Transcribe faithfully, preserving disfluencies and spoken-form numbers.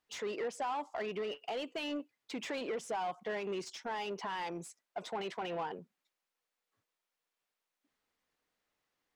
treat yourself? Are you doing anything to treat yourself during these trying times of twenty twenty-one?